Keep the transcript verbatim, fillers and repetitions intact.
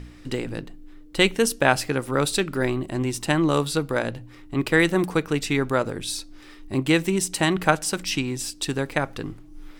David, take this basket of roasted grain and these ten loaves of bread, and carry them quickly to your brothers, and give these ten cuts of cheese to their captain.